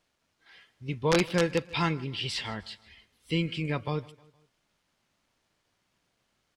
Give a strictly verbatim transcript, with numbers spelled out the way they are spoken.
The boy felt a pang in his heart, thinking about